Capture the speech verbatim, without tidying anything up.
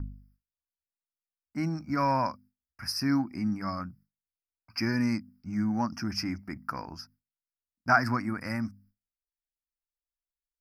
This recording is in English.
In your pursuit, in your journey, you want to achieve big goals. That is what you aim